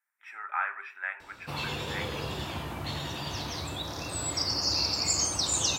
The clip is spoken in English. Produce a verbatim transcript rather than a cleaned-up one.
Irish language on the stage.